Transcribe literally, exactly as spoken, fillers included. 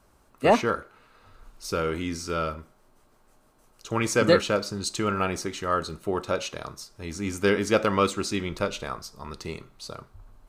For yeah. sure. So he's uh, twenty-seven They're, receptions, two hundred ninety-six yards, and four touchdowns. He's he's there. He's got their most receiving touchdowns on the team. So